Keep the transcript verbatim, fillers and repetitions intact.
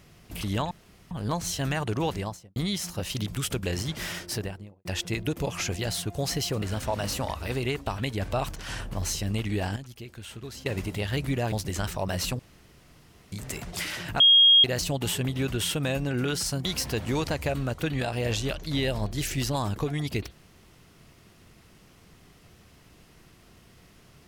Client, l'ancien maire de Lourdes et ancien ministre, Philippe Douste-Blazy. Ce dernier aurait acheté deux Porsche via ce concessionnaire. Les informations révélées par Mediapart. L'ancien élu a indiqué que ce dossier avait été régularisé des informations. Révélation de ce milieu de semaine, le syndic du Haut-Acam a tenu à réagir hier en diffusant un communiqué de